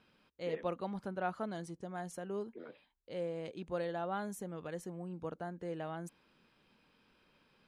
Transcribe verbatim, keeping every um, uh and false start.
eh, por cómo están trabajando en el sistema de salud eh, y por el avance. Me parece muy importante el avance